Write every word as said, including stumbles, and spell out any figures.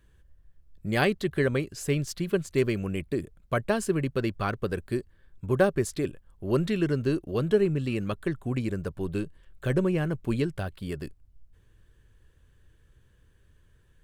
ஞாயிற்றுக்கிழமை Saint Stephen's டேவை முன்னிட்டு பட்டாசு வெடிப்பதைப் பார்ப்பதற்கு புடாபெஸ்டில் ஒன்றிலிருந்து ஒன்றரை மில்லியன் மக்கள் கூடியிருந்தபோது கடுமையான புயல் தாக்கியது.